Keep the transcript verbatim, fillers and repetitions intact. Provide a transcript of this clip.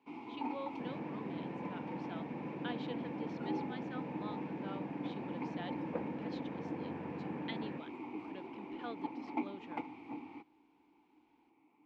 She wove no romance about herself. I should have dismissed myself long ago, she would have said, impetuously, to anyone who could have compelled the disclosure.